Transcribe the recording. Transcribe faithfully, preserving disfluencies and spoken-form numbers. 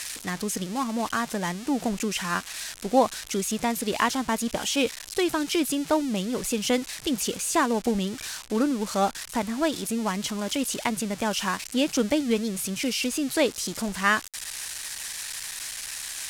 拿督斯里穆罕默阿德兰入贡驻查。不过，主席丹斯里阿占巴基表示，对方至今都没有现身，并且下落不明。无论如何，反贪会已经完成了这起案件的调查，也准备援引刑事失信罪提控他。